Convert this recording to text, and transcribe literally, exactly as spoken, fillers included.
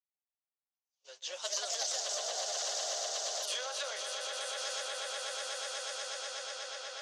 じゅうはちだね。じゅうはちだね。